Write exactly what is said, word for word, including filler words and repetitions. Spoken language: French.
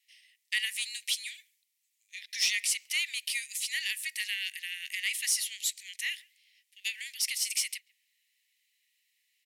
elle avait une opinion que j'ai acceptée, mais qu'au final, en fait, elle a, elle a, elle a effacé son, ce commentaire, probablement parce qu'elle s'est dit que c'était